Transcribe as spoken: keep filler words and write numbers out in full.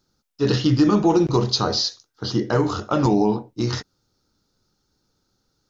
Dydych chi ddim yn bod yn gwrtais, felly ewch yn ôl i'ch